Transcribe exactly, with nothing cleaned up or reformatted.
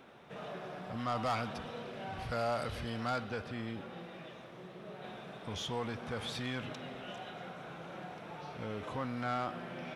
أما بعد، ففي مادة أصول التفسير كنا